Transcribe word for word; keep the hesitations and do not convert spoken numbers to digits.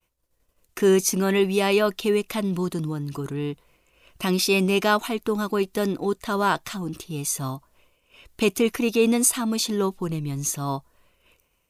그 증언을 위하여 계획한 모든 원고를 당시에 내가 활동하고 있던 오타와 카운티에서 배틀크릭에 있는 사무실로 보내면서